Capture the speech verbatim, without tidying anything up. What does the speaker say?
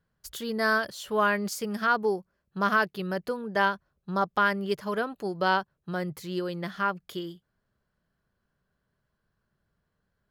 ꯁꯥꯁꯇ꯭ꯔꯤꯅ ꯁ꯭ꯋꯔꯟ ꯁꯤꯡꯍꯕꯨ ꯃꯍꯥꯛꯀꯤ ꯃꯇꯨꯡꯗ ꯃꯄꯥꯟꯒꯤ ꯊꯧꯔꯝ ꯄꯨꯕ ꯃꯟꯇ꯭ꯔꯤ ꯑꯣꯏꯅ ꯍꯥꯞꯈꯤ꯫